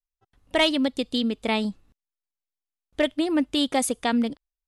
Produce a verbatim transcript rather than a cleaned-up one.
ប្រិយមិត្តជាទីមេត្រីព្រឹកនេះមន្ទីរកសិកម្មនិង